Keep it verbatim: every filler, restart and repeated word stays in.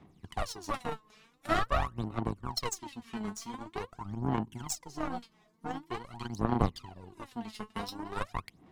Die klasse Sache, aber nun an der grundsätzlichen Finanzierung der Kommunen insgesamt und an den Sonderthemen öffentlicher Personennahverkehr.